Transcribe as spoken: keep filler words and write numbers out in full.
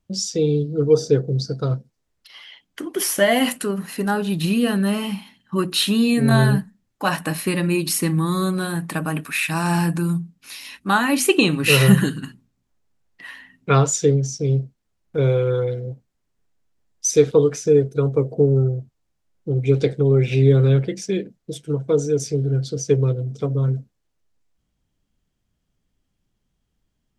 Sim, e você, como você tá? Tudo certo, final de dia, né? Uhum. Rotina, quarta-feira, meio de semana, trabalho puxado, mas seguimos. Aham. Ah, sim, sim. É, você falou que você trampa com, com biotecnologia, né? O que que você costuma fazer assim durante a sua semana no trabalho?